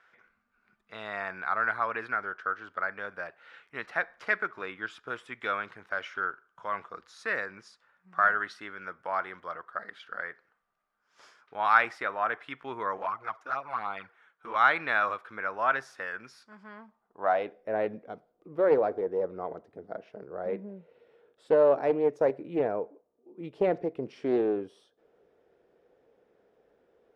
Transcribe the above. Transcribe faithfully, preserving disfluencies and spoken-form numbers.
And I don't know how it is in other churches, but I know that, you know, te- typically you're supposed to go and confess your quote-unquote sins mm-hmm. prior to receiving the body and blood of Christ, right? Well, I see a lot of people who are walking up to that line who I know have committed a lot of sins, mm-hmm. right? And I, I'm very likely they have not went to confession, right? Mm-hmm. So, I mean, it's like, you know, you can't pick and choose